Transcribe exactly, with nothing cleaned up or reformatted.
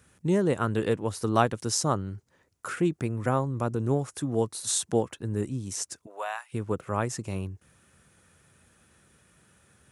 Nearly under it was the light of the sun, creeping round by the north towards the spot in the east, where he would rise again.